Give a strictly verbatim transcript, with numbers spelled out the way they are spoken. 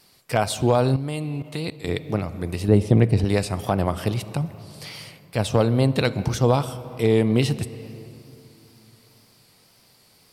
Casualmente, eh, bueno, veintisiete de diciembre, que es el día de San Juan Evangelista, casualmente la compuso Bach en mil setecientos